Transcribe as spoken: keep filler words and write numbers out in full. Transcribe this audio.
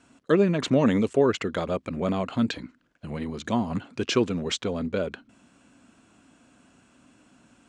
Early next morning the forester got up and went out hunting, and when he was gone, the children were still in bed.